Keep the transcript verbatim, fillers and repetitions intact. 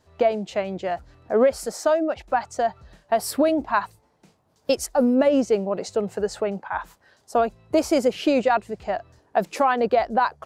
game changer. Her wrists are so much better. Her swing path, it's amazing what it's done for the swing path. So I, this is a huge advocate of trying to get that